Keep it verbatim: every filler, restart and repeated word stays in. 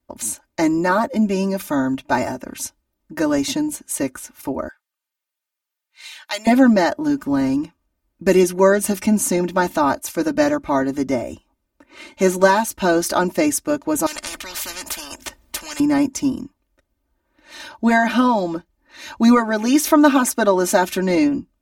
and not in being affirmed by others. Galatians six four. I never met Luke Lang, but his words have consumed my thoughts for the better part of the day. His last post on Facebook was on April seventeenth, twenty nineteen. We're home. We were released from the hospital this afternoon.